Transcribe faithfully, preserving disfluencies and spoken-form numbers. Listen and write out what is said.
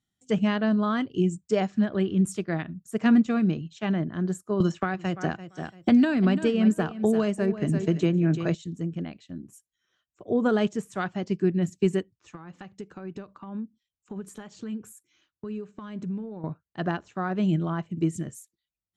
Staying out online is definitely Instagram. So come and join me, Shannon underscore the Thrive Factor. And know my D Ms are always open for genuine questions and connections. For all the latest Thrive Factor goodness, visit thrivefactorco.com forward slash links, where you'll find more about thriving in life and business.